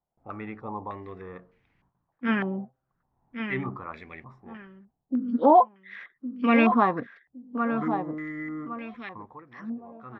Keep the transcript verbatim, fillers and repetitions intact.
アメリカのバンドで、うん。う M ん。から始まりますね。おマルーンファイブ。マルーンファイブ。マルーンファイブ。これマジでわかんない。